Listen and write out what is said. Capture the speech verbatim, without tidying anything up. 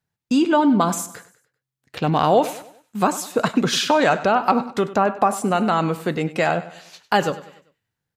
Elon Musk, Klammer auf, was für ein bescheuerter, aber total passender Name für den Kerl. Also,